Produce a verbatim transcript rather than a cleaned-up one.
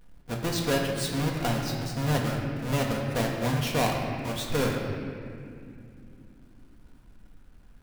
but this stretch of smooth ice has never, never felt one shock or stir.